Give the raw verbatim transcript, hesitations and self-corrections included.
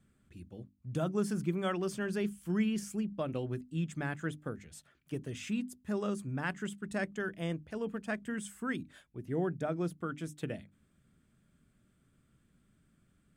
people, Douglas is giving our listeners a free sleep bundle with each mattress purchase. Get the sheets, pillows, mattress protector, and pillow protectors free with your Douglas purchase today.